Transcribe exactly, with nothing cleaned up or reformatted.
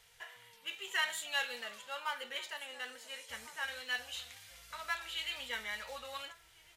Ve bir tane sünger göndermiş. Normalde beş tane göndermesi gereken bir tane göndermiş. Ama ben bir şey demeyeceğim yani. O da onun